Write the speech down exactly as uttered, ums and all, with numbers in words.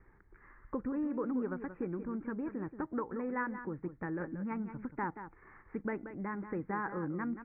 Cục Thú y, Bộ Nông nghiệp và Phát triển Nông thôn cho biết là tốc độ lây lan của dịch tả lợn nhanh và phức tạp. Dịch bệnh đang xảy ra ở năm